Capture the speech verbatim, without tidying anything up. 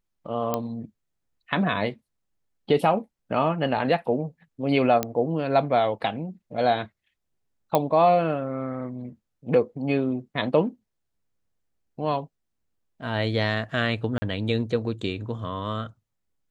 ờm, hãm hại, chơi xấu đó, nên là anh Jack cũng nhiều lần cũng lâm vào cảnh gọi là không có ờ, được như Hạng Tuấn, đúng không? Ai da, ai cũng là nạn nhân trong câu chuyện của họ.